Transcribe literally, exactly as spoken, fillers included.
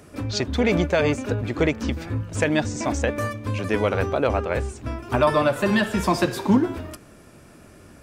Chez tous les guitaristes du collectif Selmer six cent sept, je ne dévoilerai pas leur adresse. Alors dans la Selmer six cent sept School,